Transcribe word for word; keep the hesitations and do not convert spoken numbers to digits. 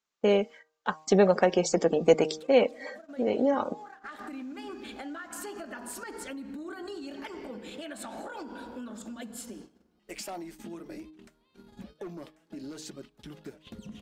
で、あ、自分が会計してる時に出てきて、で、いや、Ik sta hier voor mij, oma Elizabeth Luther.